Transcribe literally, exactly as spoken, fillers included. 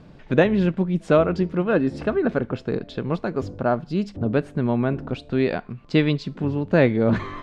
Wydaje mi się, że póki co raczej prowadzić. Ciekawe ile fer kosztuje. Czy można go sprawdzić? Na obecny moment kosztuje dziewięć i pół złotego.